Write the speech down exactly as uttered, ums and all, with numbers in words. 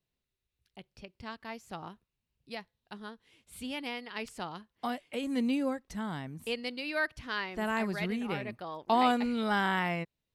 A TikTok I saw. Yeah. Uh-huh. C N N I saw. Uh, in the New York Times. In the New York Times. That I was I read reading. An article. Online. Right.